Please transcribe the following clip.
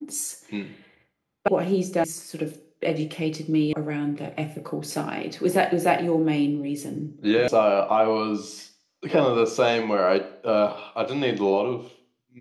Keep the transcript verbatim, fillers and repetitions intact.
Mm. What he's done is sort of educated me around the ethical side. Was that was that your main reason? Yeah, so I was kind of the same where I uh, I didn't need a lot of